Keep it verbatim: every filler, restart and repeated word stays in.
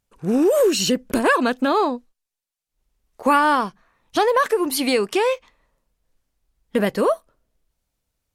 Ouh, j'ai peur maintenant. Quoi? J'en ai marre que vous me suiviez, ok? Le bateau?